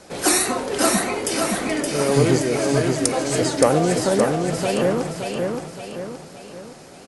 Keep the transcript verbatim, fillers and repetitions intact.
what is this? What is this? Astronomy assignment? Astronomy assignment?